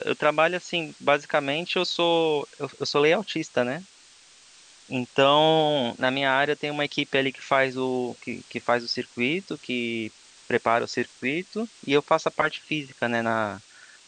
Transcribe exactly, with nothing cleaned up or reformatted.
Eu trabalho assim, basicamente eu sou eu, eu sou layoutista, né? Então, na minha área tem uma equipe ali que faz o que, que faz o circuito, que prepara o circuito, e eu faço a parte física, né, na